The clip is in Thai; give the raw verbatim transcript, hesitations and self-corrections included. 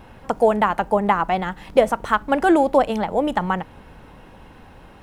ตะโกนด่าตะโกนด่าไปนะเดี๋ยวสักพักมันก็รู้ตัวเองแหละว่ามีแต่มัน